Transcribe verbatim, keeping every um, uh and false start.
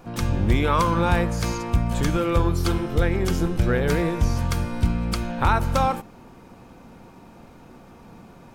Neon lights to the lonesome plains and prairies. I thought